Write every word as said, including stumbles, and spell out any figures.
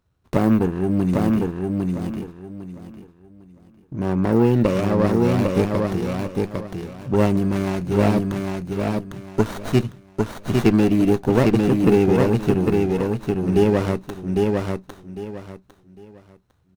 Tambirira omuriire, maama wenda yaaba yateekateeka bwanyima yagira ati kiremereire kuba ekyokureeberaho kirungi ndeeba hati